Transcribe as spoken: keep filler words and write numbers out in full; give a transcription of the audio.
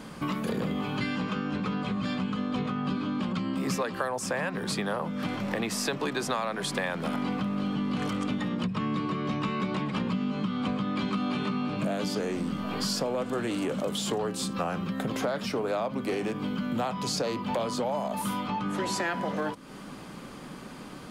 He's like Colonel Sanders, you know, and he simply does not understand that. As a celebrity of sorts, I'm contractually obligated not to say buzz off. Free sample, Bert.